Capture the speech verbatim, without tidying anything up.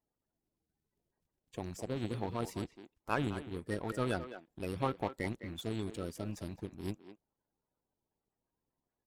從十一月一號開始，打完疫苗嘅澳洲人離開國境唔需要再申請豁免。